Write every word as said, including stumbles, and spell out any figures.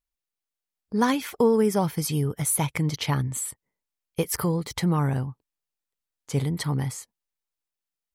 Life always offers you a second chance. It's called tomorrow. Dylan Thomas.